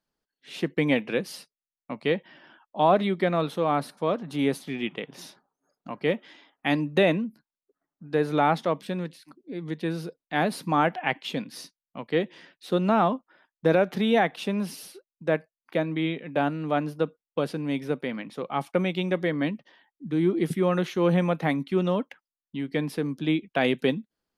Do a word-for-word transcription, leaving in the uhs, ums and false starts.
shipping address, okay, or you can also ask for G S T details, okay. And then there's last option which which is as smart actions, okay. So now there are three actions that can be done once the person makes the payment. So after making the payment, do you if you want to show him a thank you note, you can simply type in